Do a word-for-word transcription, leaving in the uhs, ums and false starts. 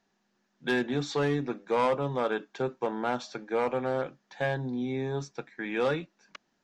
Did you say the garden that it took the master gardener ten years to create?